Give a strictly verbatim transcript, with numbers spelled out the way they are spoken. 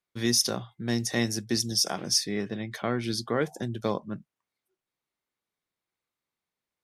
Vista maintains a business atmosphere that encourages growth and development.